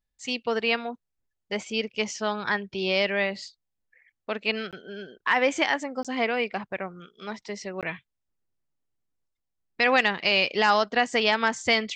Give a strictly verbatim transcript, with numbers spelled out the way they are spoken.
Sí, podríamos decir que son antihéroes, porque n- n- a veces hacen cosas heroicas, pero n- no estoy segura. Pero bueno, eh, la otra se llama Sentry.